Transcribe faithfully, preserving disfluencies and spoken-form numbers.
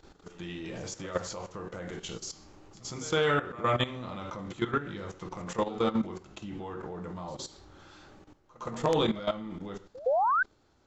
the S D R software packages. Since they're running on a computer, you have to control them with the keyboard or the mouse. Controlling them with